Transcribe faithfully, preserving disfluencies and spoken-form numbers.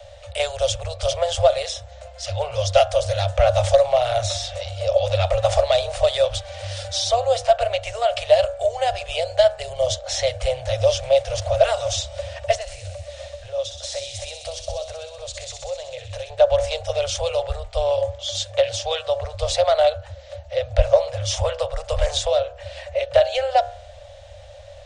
euros brutos mensuales, según los datos de la plataforma eh, o de la plataforma InfoJobs. Solo está permitido alquilar una vivienda de unos setenta y dos metros cuadrados. Es decir, los seiscientos cuatro euros que suponen el treinta por ciento del suelo bruto, del sueldo bruto semanal, eh, perdón, del sueldo bruto mensual, eh, darían la